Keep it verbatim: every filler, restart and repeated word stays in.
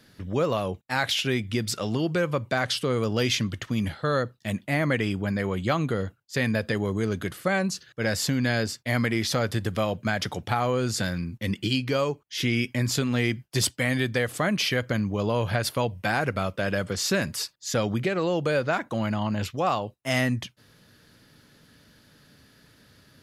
Willow actually gives a little bit of a backstory relation between her and Amity when they were younger, saying that they were really good friends, but as soon as Amity started to develop magical powers and an ego, she instantly disbanded their friendship, and Willow has felt bad about that ever since. So we get a little bit of that going on as well. And